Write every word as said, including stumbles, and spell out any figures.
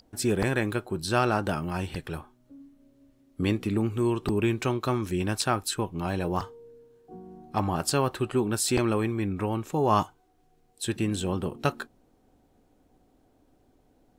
chi reng reng ka kut zala da ngai heklo min tilung nur turin tongkam vina chak chuak ngai lawa ama chawa thutluk na siam lawin min ron fowa chutin zol do tak